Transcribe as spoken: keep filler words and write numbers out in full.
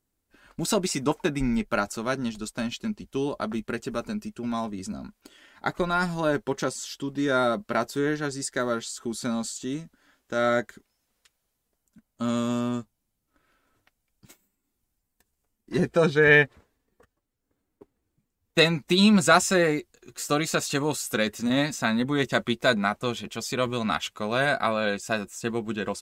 Musel by si dovtedy nepracovať, než dostaneš ten titul, aby pre teba ten titul mal význam. Ako náhle počas štúdia pracuješ a získavaš skúsenosti, tak uh, je to, že ten tím zase, ktorý sa s tebou stretne, sa nebude ťa pýtať na to, že čo si robil na škole, ale sa s tebou bude rozprávať